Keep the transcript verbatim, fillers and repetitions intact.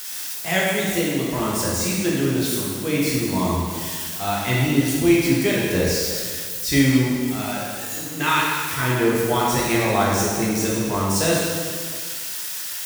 Everything LeBron says, he's been doing this for way too long, uh, and he is way too good at this to uh, not kind of want to analyze the things that LeBron says.